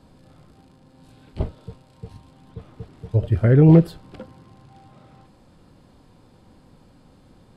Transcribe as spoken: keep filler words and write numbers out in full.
Auch die Heilung mit.